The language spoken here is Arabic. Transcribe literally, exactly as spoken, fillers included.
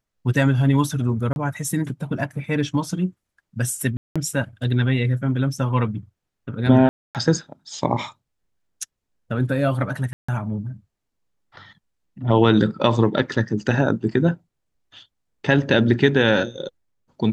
وتعمل هاني مصري وتجربها، هتحس ان انت بتاكل اكل حرش مصري بس بلمسه اجنبيه كده، فاهم؟ بلمسه غربي، تبقى جامده. ما حاسسها الصراحة. طب انت ايه اغرب اكله اكلتها عموما؟ هقول لك أغرب أكلة أكلتها قبل كده. كلت قبل كده، كنت